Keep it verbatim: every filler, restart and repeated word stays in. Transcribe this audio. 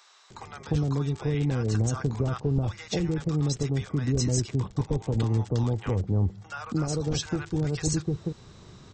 Ponadto ima i nacrt zakona o liječenju neplodnosti biomedicinski potpomognutom oplodnjom. Narodna skupština Republike Srpske